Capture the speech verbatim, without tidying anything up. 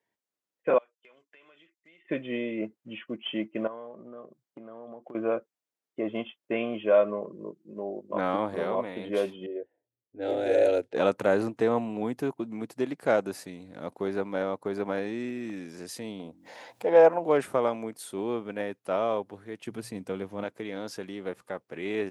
sei lá, que é um tema difícil de discutir, que não, não, que não é uma coisa que a gente tem já no, no, no, nosso, não, no nosso dia a dia. Não, é, ela, ela traz um tema muito, muito delicado, assim, é uma coisa, é uma coisa mais, assim, que a galera não gosta de falar muito sobre, né, e tal, porque, tipo assim, estão levando a criança ali, vai ficar presa